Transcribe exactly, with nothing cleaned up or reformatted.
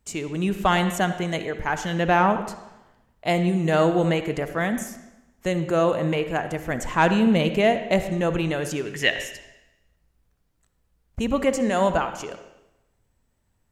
too. When you find something that you're passionate about and you know will make a difference, then go and make that difference. How do you make it if nobody knows you exist? People get to know about you.